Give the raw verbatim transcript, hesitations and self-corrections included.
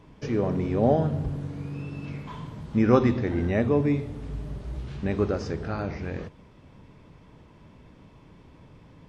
ni on, ni roditelji njegovi, nego da se kaže